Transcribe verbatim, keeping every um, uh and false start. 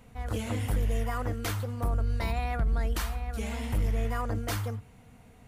Yeah. Put it on and make him wanna marry me. Yeah. Put it on and make him